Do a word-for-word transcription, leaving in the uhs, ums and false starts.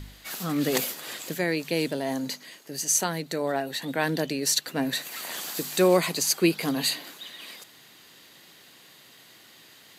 On the, the very gable end, there was a side door out, and Grandaddy used to come out. The door had a squeak on it.